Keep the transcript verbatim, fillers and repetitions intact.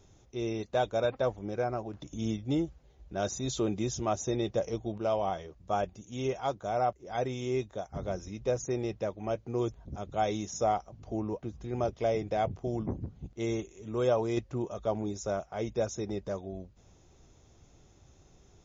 e, tagara tabvumirana kuti ini naSiso ndisi maseneta ekubulawayo, but iye agara ari yega akaziita seneta kumatinoti akaisa Phulu three maclient aPhulu, e lawyer wetu akamuisa aita seneta ku